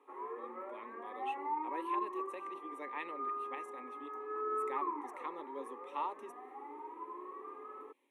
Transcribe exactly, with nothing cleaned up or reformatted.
Und dann war das schon. Aber ich hatte tatsächlich, wie gesagt, eine und ich weiß gar nicht wie, das kam, das kam dann über so Partys.